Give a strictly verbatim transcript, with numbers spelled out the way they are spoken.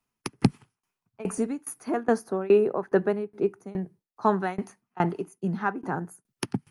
Exhibits tell the story of the Benedictine convent and its inhabitants.